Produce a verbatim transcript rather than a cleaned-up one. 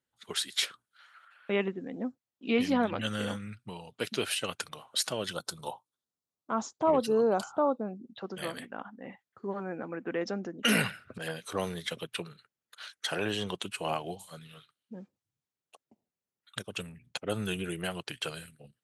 볼 수 있죠. 예를 들면요? 예시 예를 하나만 주세요. 들면은 뭐 백투더 퓨처 같은 거, 스타워즈 같은 거. 아 스타워즈. 아 스타워즈는 저도 네네. 좋아합니다. 네. 그거는 아무래도 레전드니까. 네. 그런 이제 그 좀 잘 알려진 것도 좋아하고 아니면 네. 약간 좀 다른 의미로 의미한 것도 있잖아요. 뭐